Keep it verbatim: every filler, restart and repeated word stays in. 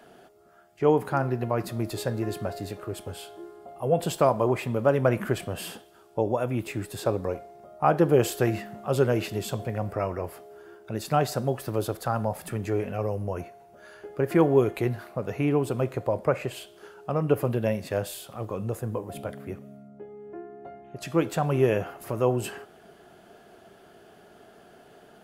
Joe have kindly invited me to send you this message at Christmas. I want to start by wishing you a very Merry Christmas, or whatever you choose to celebrate. Our diversity as a nation is something I'm proud of, and it's nice that most of us have time off to enjoy it in our own way. But if you're working, like the heroes that make up our precious and underfunded N H S, I've got nothing but respect for you. It's a great time of year for those